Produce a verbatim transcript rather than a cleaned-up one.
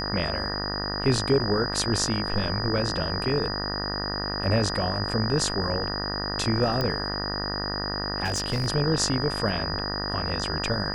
manner. His good works receive him who has done good, and has gone from this world to the other, as kinsmen receive a friend on his return.